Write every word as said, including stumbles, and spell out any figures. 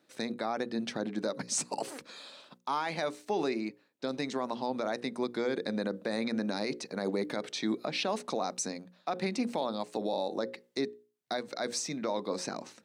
Thank God I didn't try to do that myself. I have fully done things around the home that I think look good, and then a bang in the night, and I wake up to a shelf collapsing, a painting falling off the wall. Like it, I've I've seen it all go south.